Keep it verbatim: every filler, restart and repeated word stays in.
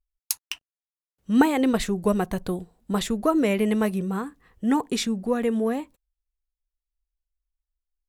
Maya nĩ macungwa matatũ. Macungwa merĩ nĩ magima, no icungwa rĩmwe